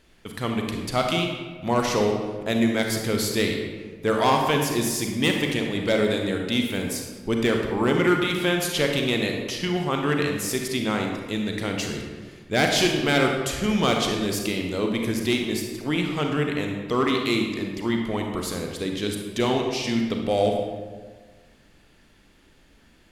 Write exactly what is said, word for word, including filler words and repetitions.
have come to Kentucky, Marshall, and New Mexico State. Their offense is significantly better than their defense, with their perimeter defense checking in at two hundred sixty-ninth in the country. That shouldn't matter too much in this game, though, because Dayton is three hundred thirty-eighth in three-point percentage. They just don't shoot the ball.